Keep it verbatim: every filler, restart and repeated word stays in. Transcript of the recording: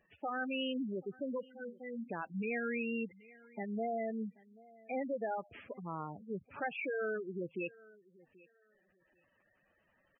farming, he was a single person, got married, and then ended up uh, with pressure with the